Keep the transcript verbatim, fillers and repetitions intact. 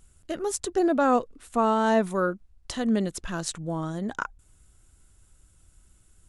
It must have been about five or ten minutes past one.